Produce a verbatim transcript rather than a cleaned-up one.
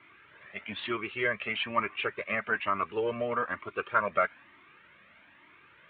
You can see over here, in case you want to check the amperage on the blower motor and put the panel back